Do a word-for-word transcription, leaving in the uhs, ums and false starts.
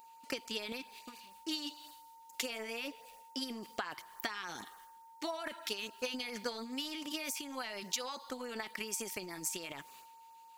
que tiene y quedé impactada. Porque en el dos mil diecinueve yo tuve una crisis financiera.